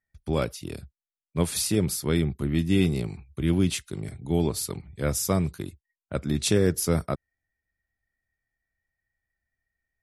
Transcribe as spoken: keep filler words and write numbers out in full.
в платье. Но всем своим поведением, привычками, голосом и осанкой отличается от